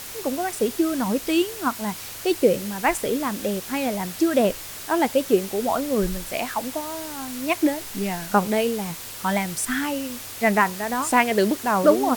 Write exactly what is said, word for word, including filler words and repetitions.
Cũng có bác sĩ chưa nổi tiếng, hoặc là cái chuyện mà bác sĩ làm đẹp hay là làm chưa đẹp, đó là cái chuyện của mỗi người, mình sẽ không có nhắc đến. Yeah. Còn đây là họ làm sai rành rành ra đó, sai ngay từ bước đầu. Đúng, đúng rồi,